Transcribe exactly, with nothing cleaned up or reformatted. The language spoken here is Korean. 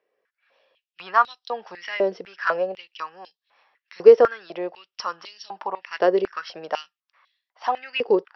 미남합동 군사연습이 강행될 경우 북에서는 이를 곧 전쟁 선포로 받아들일 것입니다. 상륙이 곧